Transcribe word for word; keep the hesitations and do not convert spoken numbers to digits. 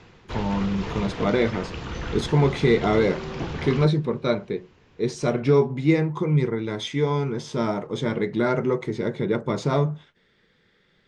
con, con las parejas. Es como que, a ver, ¿qué es más importante? Estar yo bien con mi relación, estar, o sea, arreglar lo que sea que haya pasado